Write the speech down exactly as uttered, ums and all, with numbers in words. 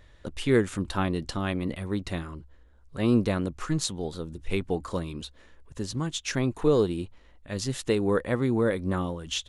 appeared from time to time in every town, laying down the principles of the papal claims with as much tranquility as if they were everywhere acknowledged.